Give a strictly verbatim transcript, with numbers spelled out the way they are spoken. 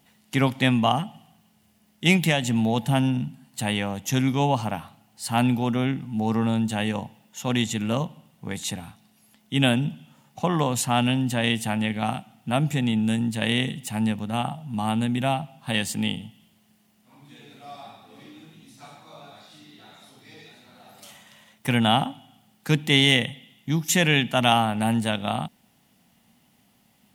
기록된 바 잉태하지 못한 자여 즐거워하라. 산고를 모르는 자여 소리질러 외치라. 이는 홀로 사는 자의 자녀가 남편이 있는 자의 자녀보다 많음이라 하였으니 그러나 그때에 육체를 따라 난 자가